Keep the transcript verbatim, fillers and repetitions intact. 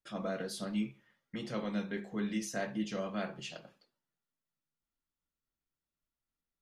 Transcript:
خبررسانی میتواند به کلی سرگیجه‌آور بشود.